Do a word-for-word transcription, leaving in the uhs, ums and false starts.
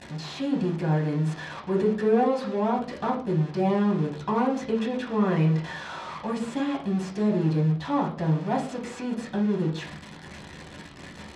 and shady gardens where the girls walked up and down with arms intertwined, or sat and studied and talked on rustic seats under the